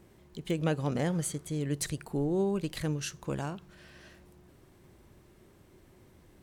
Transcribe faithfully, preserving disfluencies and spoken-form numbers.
Et puis avec ma grand-mère, moi, c'était le tricot, les crèmes au chocolat.